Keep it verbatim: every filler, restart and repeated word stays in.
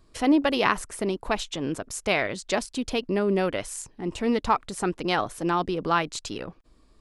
If anybody asks any questions upstairs, just you take no notice, and turn the talk to something else, and I'll be obliged to you.